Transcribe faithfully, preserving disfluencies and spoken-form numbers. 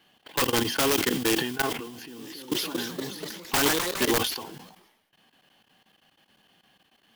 organizado que Verena pronunció un discurso en el Music Hall de Boston.